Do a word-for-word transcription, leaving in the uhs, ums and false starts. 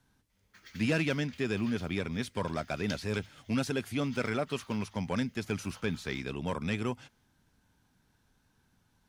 Diariamente de lunes a viernes por la cadena SER, una selección de relatos con los componentes del suspense y del humor negro